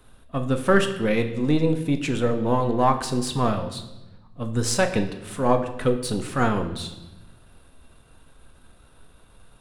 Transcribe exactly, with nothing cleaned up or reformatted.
Of the first grade, the leading features are long locks and smiles. Of the second, frogged coats and frowns.